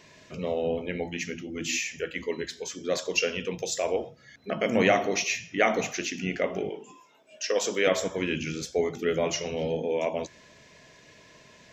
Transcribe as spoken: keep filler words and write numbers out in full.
No, nie mogliśmy tu być w jakikolwiek sposób zaskoczeni tą postawą. Na pewno jakość, jakość przeciwnika, bo trzeba sobie jasno powiedzieć, że zespoły, które walczą o, o awans